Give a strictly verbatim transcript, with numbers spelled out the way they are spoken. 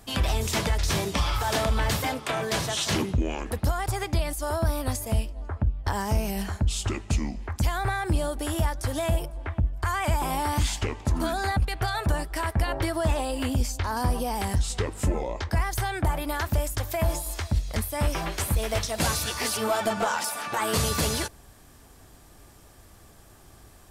Introduction, follow my simple instruction. Report to the dance floor when I say, oh yeah. Step two, tell mom you'll be out too late. Oh yeah. Step three, pull up your bumper, cock up your waist. Oh yeah. Step four, grab somebody now face to face and say, say that you're bossy cause you are the boss. Buy anything you